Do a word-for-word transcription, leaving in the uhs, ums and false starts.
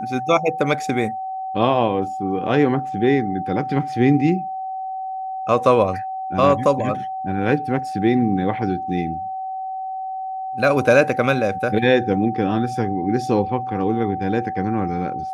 مش ادوها حته ماكس بين. اه بس ايوه ماكس بين، انت لعبت ماكس بين دي؟ اه طبعا. انا اه طبعا. لعبت انا لعبت ماكس بين واحد واثنين. لا وثلاثه كمان لعبتها. ثلاثة ممكن، انا لسه لسه بفكر اقول لك ثلاثة كمان ولا لا، بس